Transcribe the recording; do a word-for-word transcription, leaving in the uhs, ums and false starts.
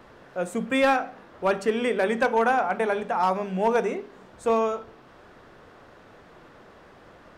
సుప్రియ వాళ్ళ చెల్లి లలిత కూడా, అంటే లలిత ఆమె మోగది. సో